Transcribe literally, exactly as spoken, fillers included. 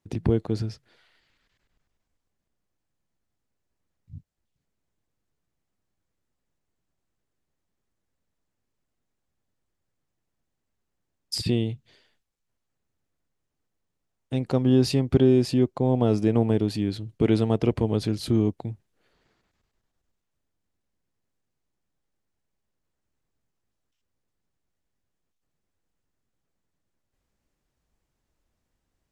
tipo de cosas. Sí, en cambio yo siempre he sido como más de números y eso, por eso me atrapó más el sudoku.